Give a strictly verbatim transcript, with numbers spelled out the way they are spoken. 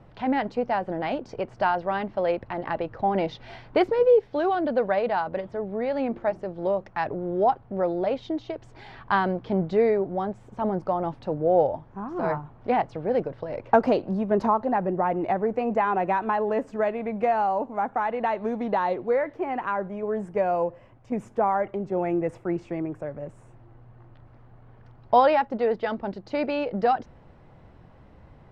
Came out in two thousand eight. It stars Ryan Philippe and Abbey Cornish. This movie flew under the radar, but it's a really impressive look at what relationships um, can do once someone's gone off to war. Ah. So, yeah, it's a really good flick. Okay, you've been talking, I've been writing everything down. I got my list ready to go for my Friday night movie night. Where can our viewers go to start enjoying this free streaming service? All you have to do is jump onto Tubi dot